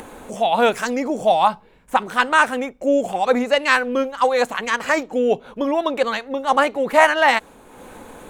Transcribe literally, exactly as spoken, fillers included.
ขอเหอะครั้งนี้กูขอสำคัญมากครั้งนี้กูขอไปพรีเซนต์งานมึงเอาเอกสารงานให้กูมึงรู้ว่ามึงเก็บตรงไหนมึงเอามาให้กูแค่นั้นแหละ